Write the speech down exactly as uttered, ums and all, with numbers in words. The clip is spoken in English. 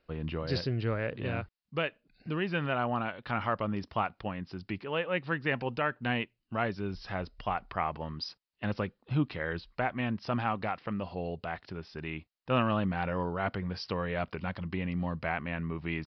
enjoy just it. Just enjoy it, yeah. yeah. But the reason that I want to kind of harp on these plot points is because, like, like, for example, Dark Knight Rises has plot problems. And it's like, who cares? Batman somehow got from the hole back to the city. Doesn't really matter. We're wrapping this story up. There's not going to be any more Batman movies.